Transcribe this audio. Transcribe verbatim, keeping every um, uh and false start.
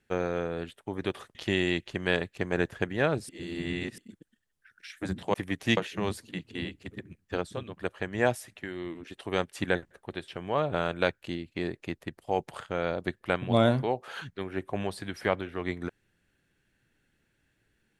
Euh, j'ai trouvé d'autres qui, qui m'a- qui m'allaient très bien. Et je faisais trois activités, trois choses qui, qui, qui étaient intéressantes. Donc, la première, c'est que j'ai trouvé un petit lac à côté de chez moi, un lac qui, qui, qui était propre, euh, avec plein de monde Ouais. autour. Donc, j'ai commencé de faire du jogging